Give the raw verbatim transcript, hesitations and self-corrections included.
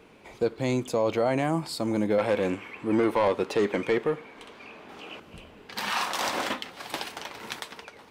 The paint's all dry now, so I'm going to go ahead and remove all the tape and paper.